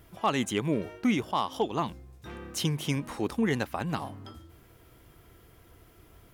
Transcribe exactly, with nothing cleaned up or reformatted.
话类节目《对话后浪》，倾听普通人的烦恼。